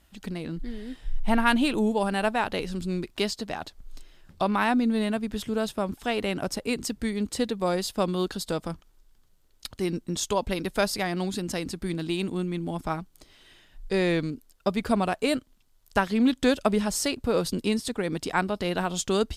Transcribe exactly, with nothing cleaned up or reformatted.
kanalen. Mm. Han har en hel uge, hvor han er der hver dag som sådan en gæstevært. Og mig og mine veninder, vi beslutter os for om fredagen at tage ind til byen til The Voice for at møde Christoffer. Det er en, en stor plan. Det er første gang, jeg nogensinde tager ind til byen alene, uden min mor og far. Øhm, og vi kommer der ind. Der er rimelig dødt, og vi har set på sådan Instagram, at de andre dage, der har der stået